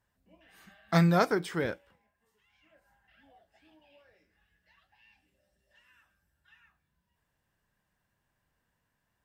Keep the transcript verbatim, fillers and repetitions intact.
Another trip.